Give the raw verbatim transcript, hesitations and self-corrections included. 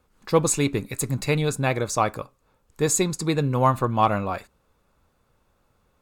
Trouble sleeping, it's a continuous negative cycle. This seems to be the norm for modern life.